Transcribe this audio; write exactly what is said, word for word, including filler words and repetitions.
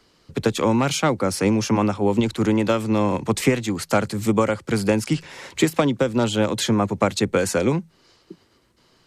pytać o marszałka Sejmu Szymona Hołownię, który niedawno potwierdził start w wyborach prezydenckich. Czy jest pani pewna, że otrzyma poparcie P S L u?